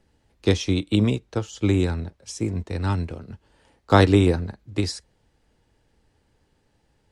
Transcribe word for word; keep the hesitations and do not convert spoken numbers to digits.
ke ŝi imitos lian sintenadon kaj lian dis